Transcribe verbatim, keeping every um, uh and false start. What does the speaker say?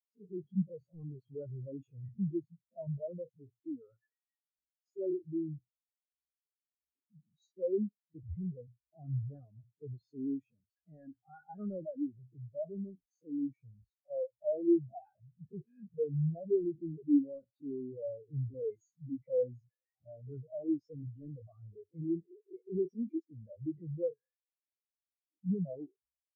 who will keep us on this reservation, who just bombard us with fear, so that we stay dependent on them for the solutions. And I, I don't know about you, but the government solutions are always bad. They're never anything that we want to uh, embrace, because uh, there's always some agenda behind it. And, it, and it's interesting, though, because the, you know,